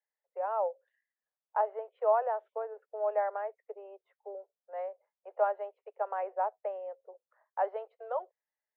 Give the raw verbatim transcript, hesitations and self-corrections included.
social, a gente olha as coisas com um olhar mais crítico, né? Então a gente fica mais atento, a gente não